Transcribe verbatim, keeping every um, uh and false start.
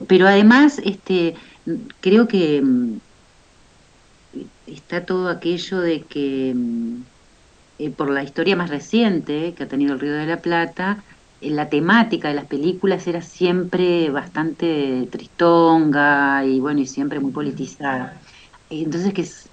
pero además este, creo que está todo aquello de que eh, por la historia más reciente que ha tenido el Río de la Plata, eh, la temática de las películas era siempre bastante tristonga y bueno, y siempre muy politizada. Entonces que